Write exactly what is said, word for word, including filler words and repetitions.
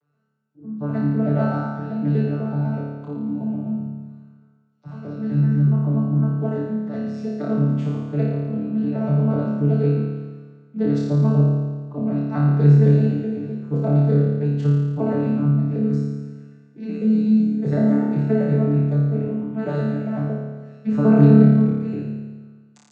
Por ejemplo, el arranque de mi libro como que como pues me imagino como una potencia, pero mucho creo por el la musculatura del, del estómago, como el antes de justamente del pecho, por ahí, ¿no? ¿Me entiendes? Y, y o sea, yo no dije que era bonito, pero no era de mi agrado. Y fue horrible porque